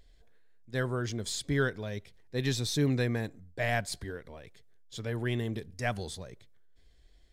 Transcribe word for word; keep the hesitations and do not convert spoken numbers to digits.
their version of Spirit Lake. They just assumed they meant bad Spirit Lake. So they renamed it Devil's Lake.